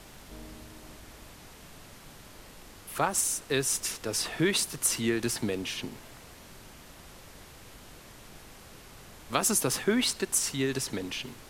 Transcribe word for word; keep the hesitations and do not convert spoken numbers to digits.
Was ist das höchste Ziel des Menschen? Was ist das höchste Ziel des Menschen?